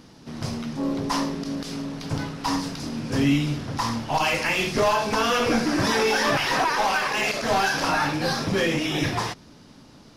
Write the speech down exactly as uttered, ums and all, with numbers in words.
Me, I ain't got none. Me, I ain't got none. Me.